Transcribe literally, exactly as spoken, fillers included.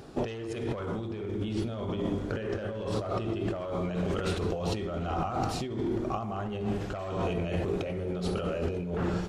Teze koje bude izneo bi pre trebalo shvatiti kao neku vrstu poziva na akciju, a manje kao neku temeljno sprovedenu